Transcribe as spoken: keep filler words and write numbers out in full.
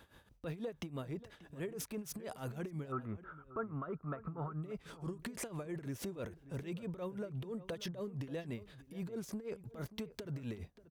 पहिल्या तिमाहीत रेडस्किन्सने आघाडी मिळवली, पण माईक मॅकमोहनने रुकीचा वाईड रिसिव्हर रेगी ब्राऊनला दोन टचडाऊन दिल्याने ईगल्सने प्रत्युत्तर दिले.